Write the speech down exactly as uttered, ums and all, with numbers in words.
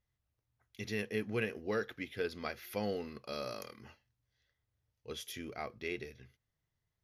it didn't it wouldn't work because my phone um was too outdated.